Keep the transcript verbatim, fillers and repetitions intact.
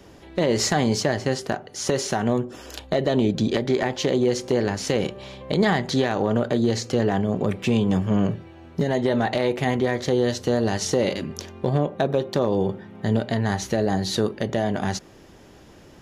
eh science sister sister no eda no edi ede ache ye Stella say enya ade a wono eye Stella no odwen ne ho nyana jema e kan de ache ye Stella say wo ho ebeto no ena Stella so eda no as